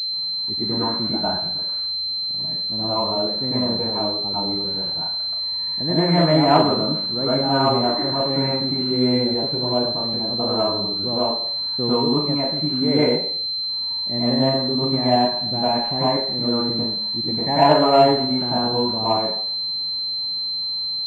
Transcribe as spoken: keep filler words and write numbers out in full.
if you don't see that. Right? And I'll explain a bit how, how we address that. And then, and then we have many algorithms. Right, right now we have F-train, T C A, we have supervised function, and other algorithms as well. So looking at T C A, and then looking at batch type, you know, you can, you can categorize these samples by